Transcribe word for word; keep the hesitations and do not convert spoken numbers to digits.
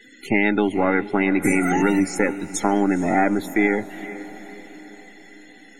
candles while they're playing the game to really set the tone and the atmosphere.